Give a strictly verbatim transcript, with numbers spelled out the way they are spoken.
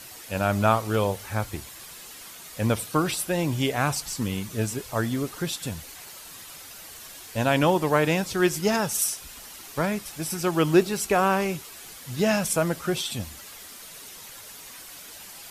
and I'm not real happy. And the first thing he asks me is, are you a Christian? And I know the right answer is yes, right? This is a religious guy. Yes, I'm a Christian.